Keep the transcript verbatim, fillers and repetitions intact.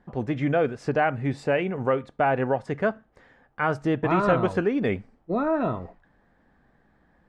Did you know that Saddam Hussein wrote bad erotica, as did Benito wow. Mussolini? Wow.